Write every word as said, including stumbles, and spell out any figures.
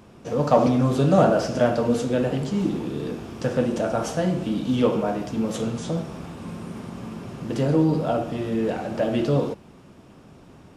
دابا كابوني نوزلنا على سدران تمسو قال حكي تفليت أتاستاي بإيوب مالتي مسؤول نصا بتعرو أب دابيتو